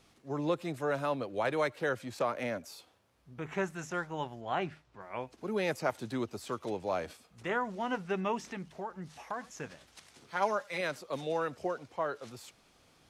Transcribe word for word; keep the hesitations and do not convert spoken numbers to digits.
We're looking for a helmet. Why do I care if you saw ants? Because the circle of life, bro. What do ants have to do with the circle of life? They're one of the most important parts of it. How are ants a more important part of the...